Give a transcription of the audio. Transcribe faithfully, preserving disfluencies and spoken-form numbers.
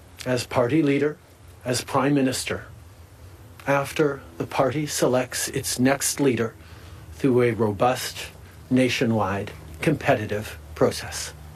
as party leader, as Prime Minister, after the party selects its next leader through a robust, nationwide, competitive process.